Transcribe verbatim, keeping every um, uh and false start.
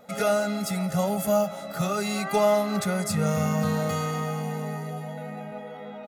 干净头发可以光着脚。